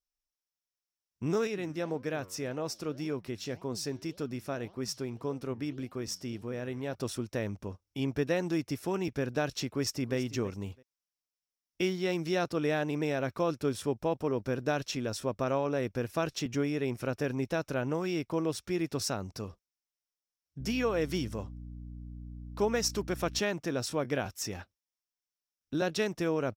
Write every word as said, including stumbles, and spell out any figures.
Noi rendiamo grazie a nostro Dio che ci ha consentito di fare questo incontro biblico estivo e ha regnato sul tempo, impedendo i tifoni per darci questi bei giorni. Egli ha inviato le anime e ha raccolto il suo popolo per darci la sua parola e per farci gioire in fraternità tra noi e con lo Spirito Santo. Dio è vivo. Com'è stupefacente la sua grazia! La gente ora,